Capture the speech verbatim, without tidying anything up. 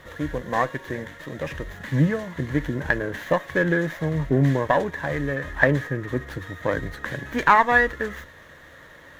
Vertrieb und Marketing zu unterstützen. Wir entwickeln eine Softwarelösung, um Bauteile einzeln rückzuverfolgen zu können. Die Arbeit ist